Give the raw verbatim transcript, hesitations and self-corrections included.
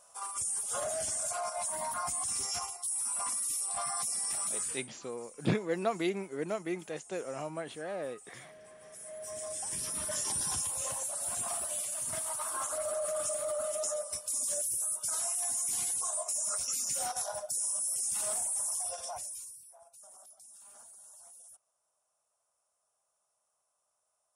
I think so. we're not being we're not being tested on how much, right?